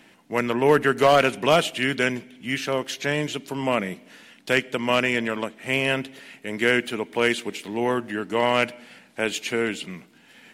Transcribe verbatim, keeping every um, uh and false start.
When the Lord your God has blessed you, then you shall exchange it for money. Take the money in your hand and go to the place which the Lord your God has chosen.